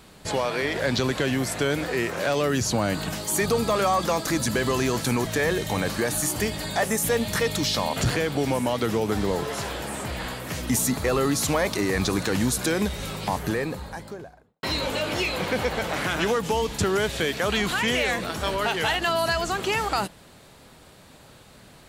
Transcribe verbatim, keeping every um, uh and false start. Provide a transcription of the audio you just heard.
Soirée, Angelica Houston et Hilary Swank. C'est donc dans le hall d'entrée du Beverly Hilton Hotel qu'on a pu assister à des scènes très touchantes. Très beau moment de Golden Globes. Ici Hilary Swank et Angelica Houston en pleine accolade. You were both terrific. How do you Hi feel? There. How are you? I didn't know that was on camera.